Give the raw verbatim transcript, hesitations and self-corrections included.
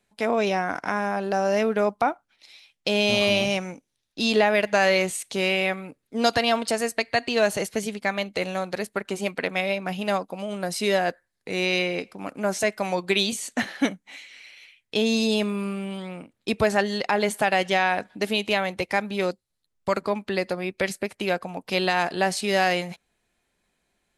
que voy a, al lado de Europa. Ajá. em, y la verdad es que mm, no tenía muchas expectativas específicamente en Londres porque siempre me había imaginado como una ciudad, eh, como, no sé, como gris. Y, mm, y pues al, al estar allá definitivamente cambió por completo mi perspectiva, como que la, la ciudad en